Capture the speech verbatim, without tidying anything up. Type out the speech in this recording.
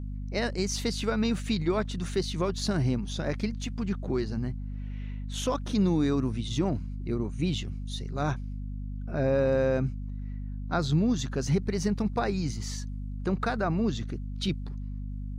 É, esse festival é meio filhote do Festival de Sanremo, é aquele tipo de coisa, né? Só que no Eurovision, Eurovision, sei lá, uh, as músicas representam países. Então cada música, tipo,